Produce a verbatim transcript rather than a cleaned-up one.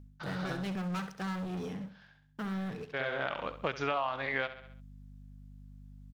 对，和那个 Markdown 语言。嗯，对对，我我知道那个